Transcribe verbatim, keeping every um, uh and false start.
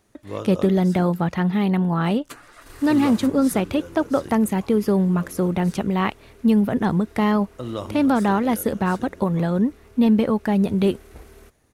Kể từ lần đầu vào tháng hai năm ngoái, Ngân hàng Trung ương giải thích tốc độ tăng giá tiêu dùng mặc dù đang chậm lại nhưng vẫn ở mức cao. Thêm vào đó là dự báo bất ổn lớn nên bê o ca nhận định